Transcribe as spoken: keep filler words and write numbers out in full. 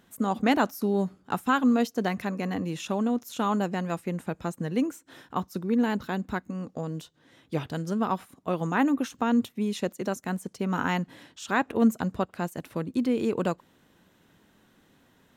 noch mehr dazu erfahren möchte, dann kann gerne in die Shownotes schauen. Da werden wir auf jeden Fall passende Links auch zu Greenlight reinpacken. Und ja, dann sind wir auf eure Meinung gespannt. Wie schätzt ihr das ganze Thema ein? Schreibt uns an podcast at v d i punkt d e oder